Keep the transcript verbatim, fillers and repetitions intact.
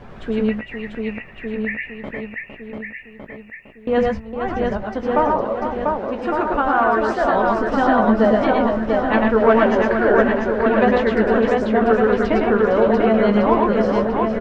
Retrieve, retrieve, retrieve, retrieve, retrieve, retrieve, retrieve. He has enough to follow. We took upon ourselves to tell him that after what had occurred, we ventured to venture to Tinkerville again in August.